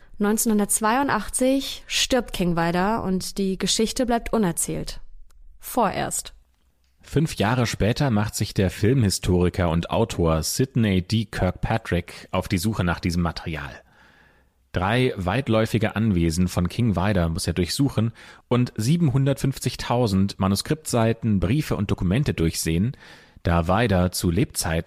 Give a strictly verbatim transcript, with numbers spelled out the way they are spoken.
neunzehnhundertzweiundachtzig stirbt King Vidor und die Geschichte bleibt unerzählt. Vorerst. Fünf Jahre später macht sich der Filmhistoriker und Autor Sidney D. Kirkpatrick auf die Suche nach diesem Material. Drei weitläufige Anwesen von King Vidor muss er durchsuchen und siebenhundertfünfzigtausend Manuskriptseiten, Briefe und Dokumente durchsehen, da Vidor zu Lebzeiten